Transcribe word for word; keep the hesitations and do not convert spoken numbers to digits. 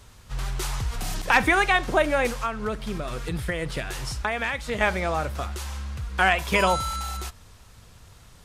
I feel like I'm playing on, on rookie mode in franchise. I am actually having a lot of fun. All right, Kittle.